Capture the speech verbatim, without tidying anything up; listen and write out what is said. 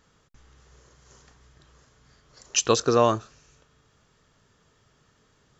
что сказала